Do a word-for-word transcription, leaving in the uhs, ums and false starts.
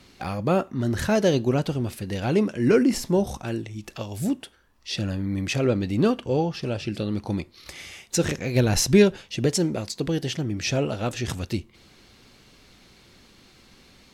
ארבע, מנחה את הרגולטורים הפדרליים לא לסמוך על התערבות של הממשל במדינות או של השלטון המקומי. צריך רגע להסביר שבעצם בארצות הברית יש לה ממשל רב שכבתי.